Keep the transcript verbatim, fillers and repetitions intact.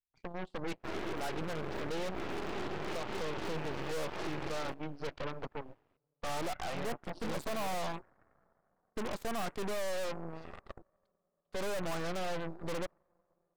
في صديقي العجينة المثالية تحت صوب أسبوع كتير بقى بيتزا الكلام ده كله. فلا بالظبط تبقى صنعة تبقى صنعة كده بطريقة معينة درجات